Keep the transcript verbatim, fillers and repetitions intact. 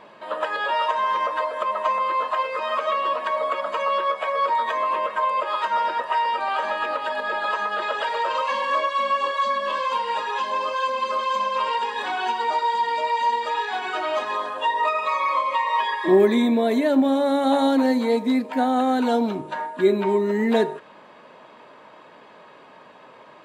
ஒளிமயமான எதிர்காலம் என் உள்ள